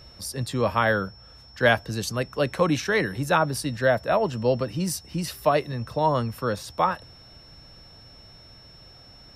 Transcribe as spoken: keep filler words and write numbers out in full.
into a higher draft position. Like like Cody Schrader, he's obviously draft eligible, but he's he's fighting and clawing for a spot